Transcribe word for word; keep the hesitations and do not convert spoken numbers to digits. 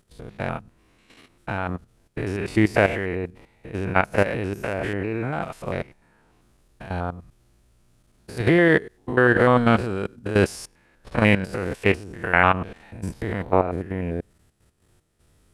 So down. Um, is it too saturated? Is it not, uh, is it saturated enough? Okay. Um, so here we're going onto the, this plane that sort of faces the ground and it's going to call out the green.